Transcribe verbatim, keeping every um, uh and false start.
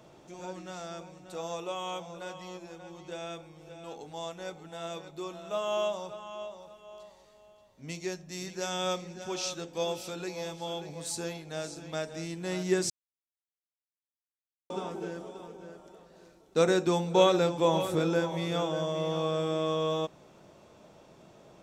جونم تالام ندیده بودم. نعمان ابن عبدالله میگه دیدم پشت قافله امام حسین از مدینه داره دنبال قافله میاد.